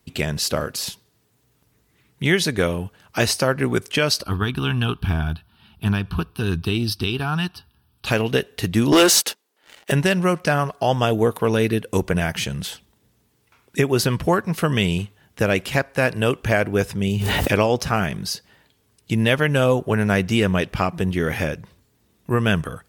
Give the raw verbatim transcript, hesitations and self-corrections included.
weekend starts. Years ago, I started with just a regular notepad, and I put the day's date on it, titled it To-Do List, and then wrote down all my work-related open actions. It was important for me that I kept that notepad with me at all times. You never know when an idea might pop into your head. Remember,